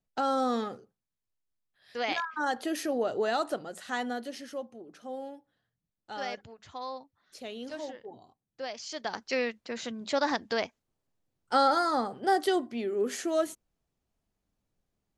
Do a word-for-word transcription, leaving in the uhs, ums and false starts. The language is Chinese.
嗯，对那就是我我要怎么猜呢？就是说补充，呃，对，补充前因就是后果。对，是的，就是就是你说的很对。嗯嗯，那就比如说。